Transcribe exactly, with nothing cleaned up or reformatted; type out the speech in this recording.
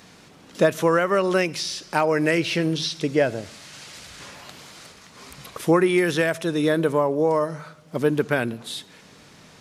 that forever links our nations together. Forty years after the end of our War of Independence,